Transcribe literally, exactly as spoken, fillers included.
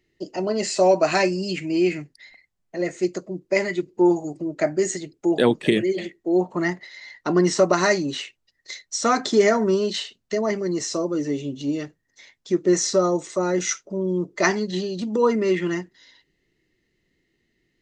A maniçoba, raiz mesmo, ela é feita com perna de porco, com cabeça de É o porco, com quê? orelha de porco, né? A maniçoba raiz. Só que realmente tem umas maniçobas hoje em dia que o pessoal faz com carne de, de boi mesmo, né?